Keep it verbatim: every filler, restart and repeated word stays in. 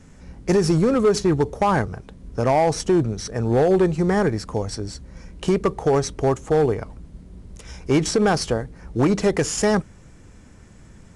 It is a university requirement that all students enrolled in humanities courses keep a course portfolio. Each semester, we take a sample